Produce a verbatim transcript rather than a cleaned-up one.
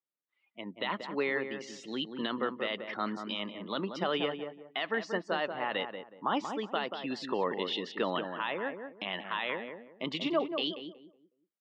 And that's where the Sleep Number bed comes in. And let me tell you, ever since I've had it, my sleep I Q score is just going higher and higher. And did you know eight